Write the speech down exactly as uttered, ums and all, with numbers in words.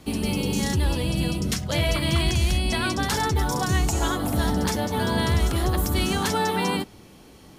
I know that you waiting. Now I don't know why you promise I'm up the line. I see you worried.